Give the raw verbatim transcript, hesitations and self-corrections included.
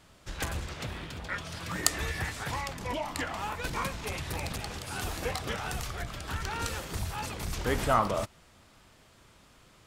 Big combo.